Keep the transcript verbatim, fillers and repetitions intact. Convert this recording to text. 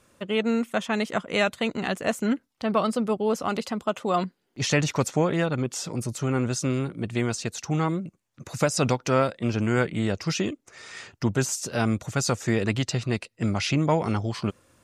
reden, wahrscheinlich auch eher trinken als essen, denn bei uns im Büro ist ordentlich Temperatur. Ich stelle dich kurz vor, Ilya, damit unsere Zuhörer wissen, mit wem wir es jetzt zu tun haben. Professor Doktor Ingenieur Ilya Tuschi. Du bist ähm, Professor für Energietechnik im Maschinenbau an der Hochschule